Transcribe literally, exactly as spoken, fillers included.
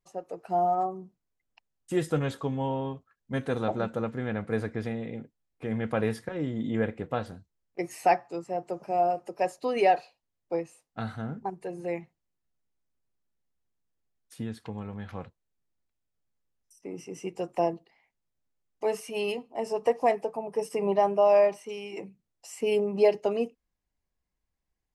sea, toca... Sí, esto no es como meter la plata a la primera empresa que, se, que me parezca y, y ver qué pasa. Exacto, o sea, toca, toca estudiar, pues, Ajá, antes de... sí, es como lo mejor. Sí, sí, sí, total. Pues sí, eso te cuento, como que estoy mirando a ver si, si invierto mi